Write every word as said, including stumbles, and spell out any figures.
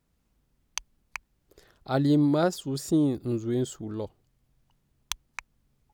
Ali mas susi nzue nsulɔ.